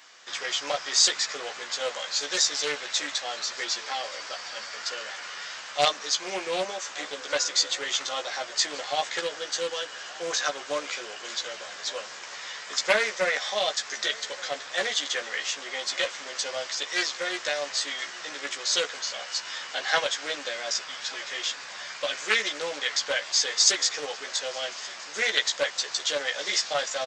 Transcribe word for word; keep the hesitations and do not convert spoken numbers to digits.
situation might be a six kilowatt wind turbine. So this is over two times the rated power of that kind of wind turbine. Um, it's more normal for people in domestic situations either have a two and a half kilowatt wind turbine or to have a one kilowatt wind turbine as well. It's very, very hard to predict what kind of energy generation you're going to get from wind turbine because it is very down to individual circumstance and how much wind there is at each location. But I'd really normally expect, say, a six kilowatt wind turbine, really expect it to generate at least five thousand